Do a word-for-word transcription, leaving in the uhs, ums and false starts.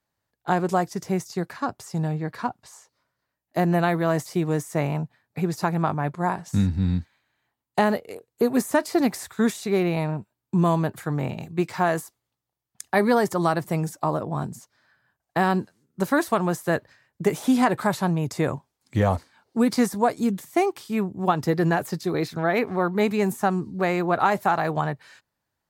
I would like to taste your cups, you know, your cups. And then I realized he was saying, he was talking about my breasts. Mm-hmm. And it, it was such an excruciating moment for me because I realized a lot of things all at once. And the first one was that that he had a crush on me too. Yeah. Which is what you'd think you wanted in that situation, right? Or maybe in some way what I thought I wanted.